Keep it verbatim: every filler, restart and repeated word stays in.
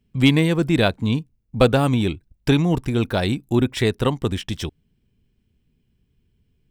വിനയവതി രാജ്ഞി ബദാമിയിൽ ത്രിമൂർത്തികൾക്കായി ഒരു ക്ഷേത്രം പ്രതിഷ്ഠിച്ചു.